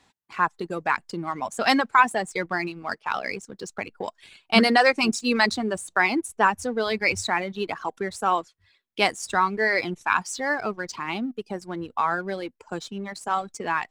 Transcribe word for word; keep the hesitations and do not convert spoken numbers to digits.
have to go back to normal. So in the process, you're burning more calories, which is pretty cool. And another thing, so you mentioned the sprints. That's a really great strategy to help yourself get stronger and faster over time, because when you are really pushing yourself to that